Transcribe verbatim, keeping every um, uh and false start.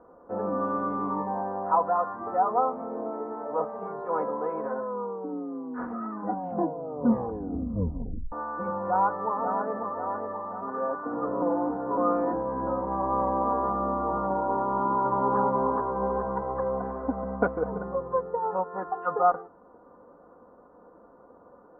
How about Stella? Well, she joined later. We've got one retro voice call. Don't forget about